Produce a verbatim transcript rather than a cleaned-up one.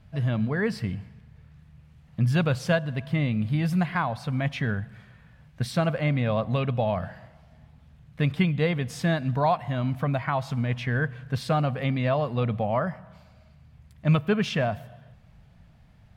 to him, "Where is he?" And Ziba said to the king, "He is in the house of Machir, the son of Amiel, at Lo-debar." Then King David sent and brought him from the house of Machir, the son of Amiel, at Lo-debar. And Mephibosheth